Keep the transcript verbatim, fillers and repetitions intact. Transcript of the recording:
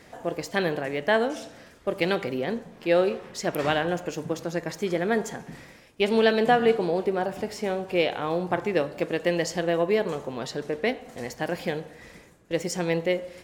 porque están enrabietados, porque no querían que hoy se aprobaran los presupuestos de Castilla-La Mancha. Y es muy lamentable, y como última reflexión, que a un partido que pretende ser de gobierno, como es el P P, en esta región, precisamente